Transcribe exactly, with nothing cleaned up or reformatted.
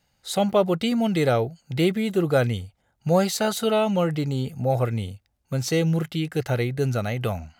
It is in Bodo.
चम्पावती मन्दिराव देवी दुर्गानि महिषासुरमर्दिनी महरनि मोनसे मूर्ति गोथारै दोनजानाय दं।